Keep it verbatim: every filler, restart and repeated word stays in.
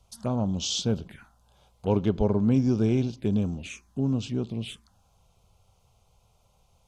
estábamos cerca, porque por medio de Él tenemos unos y otros